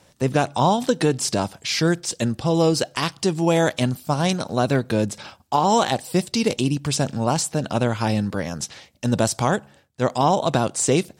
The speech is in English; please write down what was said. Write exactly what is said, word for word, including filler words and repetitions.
They've got all the good stuff, shirts and polos, activewear, and fine leather goods, all at fifty to eighty percent less than other high-end brands. And the best part? They're all about safe,